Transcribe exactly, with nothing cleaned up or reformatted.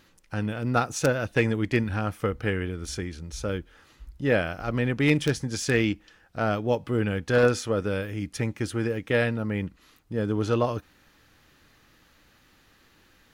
and and that's a thing that we didn't have for a period of the season. So yeah, I mean, it'd be interesting to see uh, what Bruno does, whether he tinkers with it again. I mean, yeah, there was a lot of